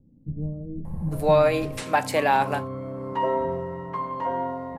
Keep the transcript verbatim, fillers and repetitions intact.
Vuoi macellarla?